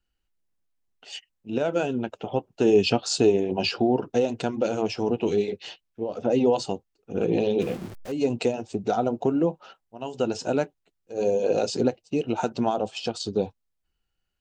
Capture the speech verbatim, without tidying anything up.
اللعبة إنك تحط شخص مشهور أيا كان بقى هو شهرته إيه، في أي وسط، آه، أيا كان في العالم كله، وأنا أفضل أسألك آه، أسئلة كتير لحد ما أعرف الشخص ده.